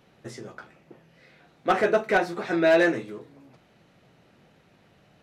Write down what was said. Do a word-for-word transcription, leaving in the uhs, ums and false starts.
sidoo kale marka dadkaas ku xamaalanayo